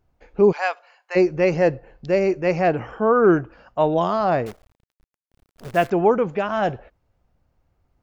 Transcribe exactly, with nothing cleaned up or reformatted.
who have they they had they they had heard a lie, that the Word of God